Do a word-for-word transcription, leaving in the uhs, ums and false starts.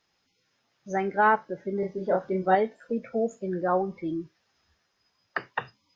Sein Grab befindet sich auf dem Waldfriedhof in Gaunting.